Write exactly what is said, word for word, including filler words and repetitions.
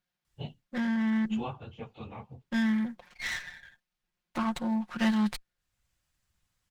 음, 좋았던 기억도 나고. 음, 나도 그래도